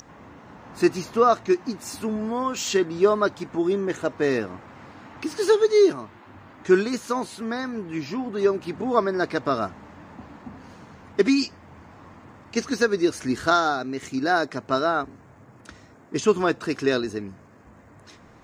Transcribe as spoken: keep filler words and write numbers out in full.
Cette histoire que Itzumo shel Yom HaKippurim mechaper. Qu'est-ce que ça veut dire? Que l'essence même du jour de Yom Kippour amène la kapara. Et puis, qu'est-ce que ça veut dire? Slicha, mechila, kapara. Les choses vont être très claires, les amis.